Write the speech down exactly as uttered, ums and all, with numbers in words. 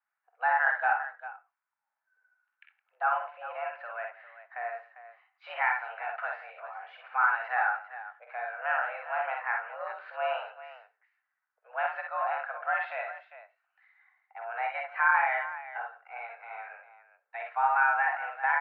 Let her go. Don't feed into it, because she has some good pussy, or she's fine as hell. Because remember, these women have mood swings, whimsical and capricious. And when they get tired of, and, and they fall out of that